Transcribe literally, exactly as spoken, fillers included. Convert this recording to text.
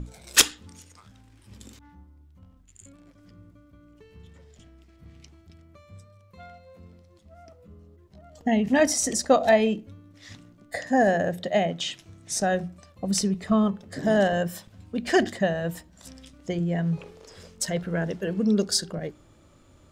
Now you've noticed it's got a curved edge, so obviously we can't curve, we could curve the um, tape around it, but it wouldn't look so great.